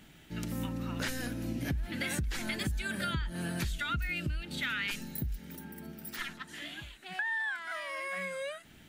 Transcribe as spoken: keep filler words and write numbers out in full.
And this, and this dude got strawberry moonshine.